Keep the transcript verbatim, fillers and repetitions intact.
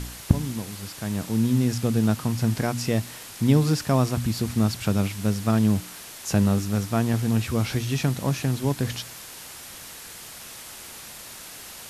pomimo uzyskania unijnej zgody na koncentrację, nie uzyskała zapisów na sprzedaż w wezwaniu. Cena z wezwania wynosiła sześćdziesiąt osiem złotych